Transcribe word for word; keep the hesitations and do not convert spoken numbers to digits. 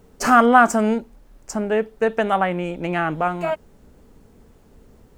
ฉันล่ะฉันฉันได้ได้เป็นอะไรในในงานบ้าง